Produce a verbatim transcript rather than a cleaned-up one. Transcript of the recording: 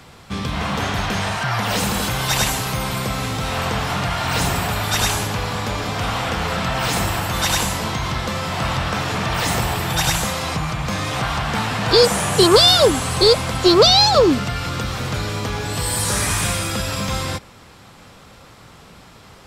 一、二、一、二。